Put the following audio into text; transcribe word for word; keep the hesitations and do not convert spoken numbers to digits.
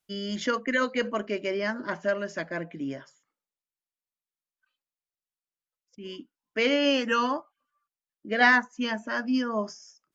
Y yo creo que porque querían hacerle sacar crías. Sí, pero gracias a Dios